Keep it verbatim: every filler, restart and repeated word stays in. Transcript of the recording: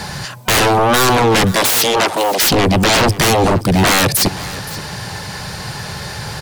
Hai in mano una decina, quindicina di volte in gruppi diversi.